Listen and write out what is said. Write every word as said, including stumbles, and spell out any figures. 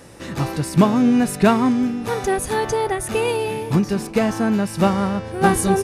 Auf das Morgen, das kommt und das heute, das geht und das gestern, das war, was uns